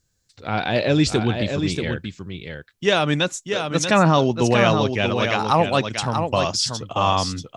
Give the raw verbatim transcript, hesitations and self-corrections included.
I, at least it would be. Uh, for at least me, it Eric. would be for me, Eric. Yeah, I mean that's yeah, I mean that's, that's kind of how the way I look at it. Like I don't like the term bust. Um,